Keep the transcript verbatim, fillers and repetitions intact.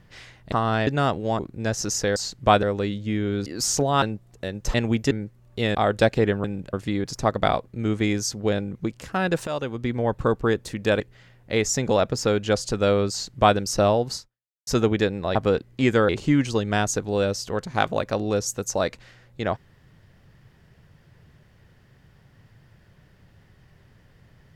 I did not want necessarily use slot and, and, and we didn't in our Decade in Review to talk about movies when we kind of felt it would be more appropriate to dedicate a single episode just to those by themselves, so that we didn't like have a, either a hugely massive list or to have like a list that's like, you know,